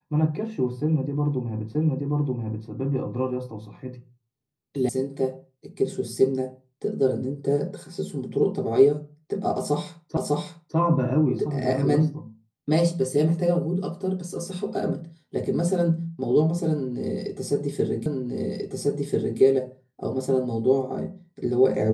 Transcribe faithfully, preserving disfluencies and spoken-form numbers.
ما انا الكرش والسمنه دي برضو، ما هي بتسمنه دي برضو، ما هي بتسبب لي اضرار يا اسطى وصحتي. بس انت الكرش والسمنة تقدر ان انت تخسسهم بطرق طبيعية تبقى اصح صح. اصح صعبه قوي، وتبقى صعبه قوي يا أأمن. اسطى. ماشي، بس هي محتاجة مجهود أكتر بس أصح وأأمن. لكن مثلا موضوع مثلا آه، التسدي في الرجالة، التسدي في الرجالة، أو مثلا موضوع آه، اللي هو